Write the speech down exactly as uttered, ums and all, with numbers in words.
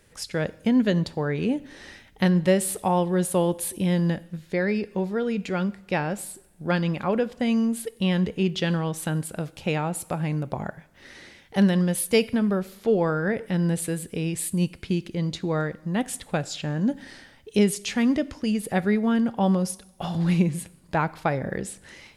extra inventory. And this all results in very overly drunk guests running out of things and a general sense of chaos behind the bar. And then mistake number four, and this is a sneak peek into our next question, is trying to please everyone almost always backfires.